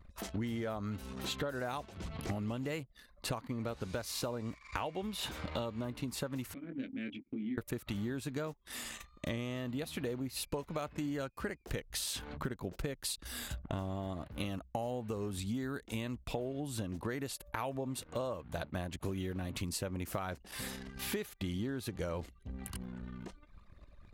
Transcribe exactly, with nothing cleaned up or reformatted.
We um, started out on Monday talking about the best-selling albums of nineteen seventy-five, that magical year fifty years ago. And yesterday we spoke about the uh, critic picks, critical picks, uh, and all those year-end polls and greatest albums of that magical year nineteen seventy-five, fifty years ago.